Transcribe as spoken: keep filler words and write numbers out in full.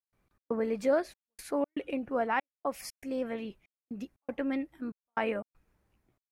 The villagers were sold into a life of slavery in the Ottoman Empire.